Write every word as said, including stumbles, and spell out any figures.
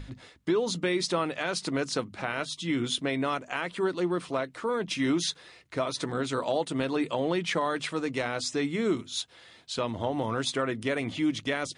Bills based on estimates of past use may not accurately reflect current use. Customers are ultimately only charged for the gas they use. Some homeowners started getting huge gas